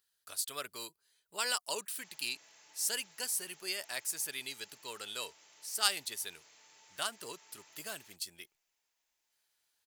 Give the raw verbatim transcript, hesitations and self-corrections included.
కస్టమర్కు వాళ్ళ అవుట్ఫిట్కి సరిగ్గా సరిపోయే యాక్సెసరీని వెతుక్కోవడంలో సాయం చేశాను, దాంతో తృప్తిగా అనిపించింది.